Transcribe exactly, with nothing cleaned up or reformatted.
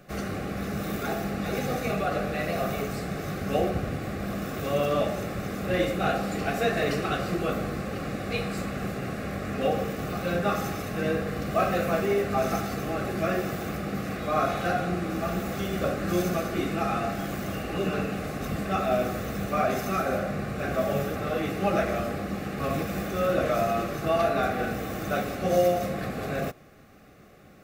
Are you talking about the planet of apes? No. No. There is not. I said there is not a human. Apes. No. They're not. The one that funny are not human. Right? But that monkey, the blue monkey, is not a human. It's not a. But it's not a, like a original. It's more like a, a mythical, like a god, like a, like Thor.